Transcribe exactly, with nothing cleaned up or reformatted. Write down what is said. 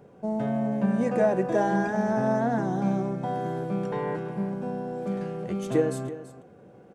You got it down. It's just